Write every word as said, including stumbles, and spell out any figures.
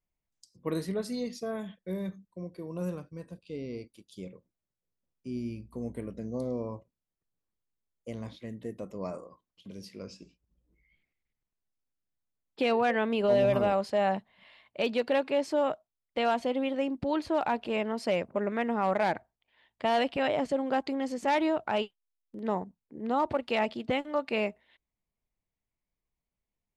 Por decirlo así, esa es como que una de las metas que, que quiero. Y como que lo tengo en la frente tatuado, por decirlo así. Qué Pero bueno, amigo, de vamos a verdad. O ver. sea, eh, yo creo que eso te va a servir de impulso a que, no sé, por lo menos ahorrar. Cada vez que vayas a hacer un gasto innecesario, ahí no, no, porque aquí tengo que